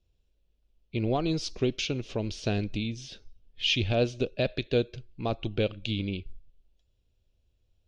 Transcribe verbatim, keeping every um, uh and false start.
In one inscription from Santes, she has the epithet Matubergini.